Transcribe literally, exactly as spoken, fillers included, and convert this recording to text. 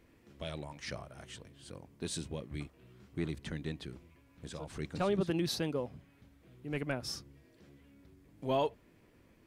by a long shot, actually. So this is what we really turned into, is so all frequencies. Tell me about the new single, You Make a Mess. Well,